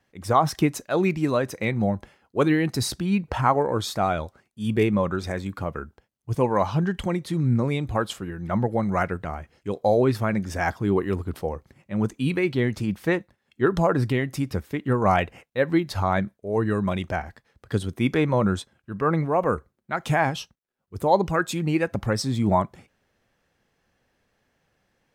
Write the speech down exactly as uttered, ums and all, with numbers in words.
exhaust kits, L E D lights, and more. Whether you're into speed, power, or style, eBay Motors has you covered. With over one hundred twenty-two million parts for your number one ride or die, you'll always find exactly what you're looking for. And with eBay Guaranteed Fit, your part is guaranteed to fit your ride every time or your money back. Because with eBay Motors, you're burning rubber, not cash. With all the parts you need at the prices you want,